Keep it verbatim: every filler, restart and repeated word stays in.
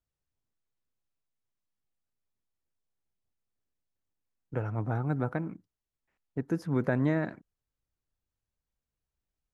Udah lama banget, bahkan itu sebutannya